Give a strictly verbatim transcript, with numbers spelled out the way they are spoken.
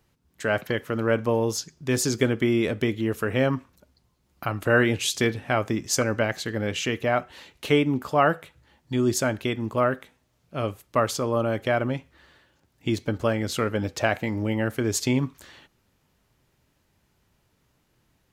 draft pick from the Red Bulls. This is going to be a big year for him. I'm very interested how the center backs are going to shake out. Caden Clark, newly signed Caden Clark of Barcelona Academy. He's been playing as sort of an attacking winger for this team.